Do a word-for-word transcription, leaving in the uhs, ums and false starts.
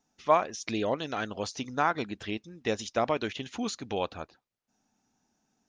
war, ist Leon in einen rostigen Nagel getreten, der sich dabei durch den Fuß gebohrt hat.